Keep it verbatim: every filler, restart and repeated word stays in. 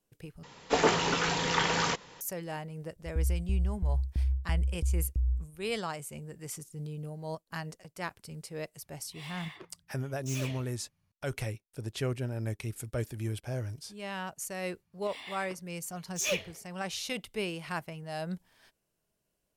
people. So learning that there is a new normal, and it is realizing that this is the new normal and adapting to it as best you can. And that that new normal is okay for the children and okay for both of you as parents. Yeah. So what worries me is sometimes people say, well, I should be having them.